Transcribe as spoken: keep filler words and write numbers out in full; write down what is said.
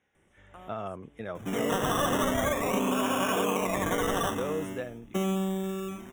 Um, you know, those then. You